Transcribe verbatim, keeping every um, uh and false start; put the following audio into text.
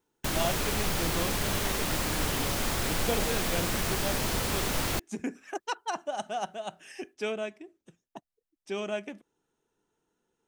चोर आके चोर आके